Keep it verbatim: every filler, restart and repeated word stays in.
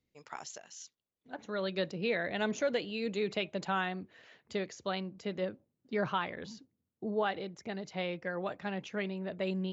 process. That's really good to hear. And I'm sure that you do take the time to explain to the your hires what it's going to take or what kind of training that they need